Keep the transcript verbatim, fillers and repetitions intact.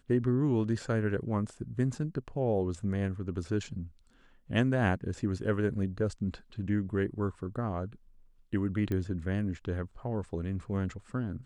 de Bérulle decided at once that Vincent de Paul was the man for the position, and that, as he was evidently destined to do great work for God, it would be to his advantage to have powerful and influential friends.